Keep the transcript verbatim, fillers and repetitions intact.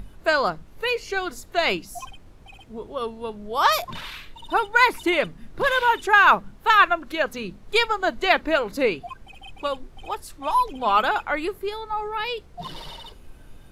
Fella, face showed his face. W w what? Arrest him! Put him on trial! Find him guilty! Give him the death penalty! Well, what's wrong, Lotta? Are you feeling alright?